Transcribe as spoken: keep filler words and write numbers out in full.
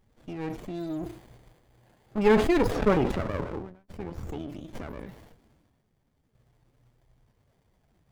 here to, we are here to support each other, but we're not here to save each other.